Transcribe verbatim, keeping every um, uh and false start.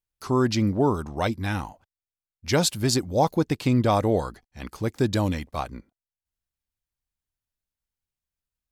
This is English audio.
encouraging word right now. Just visit walk with the king dot org and click the Donate button.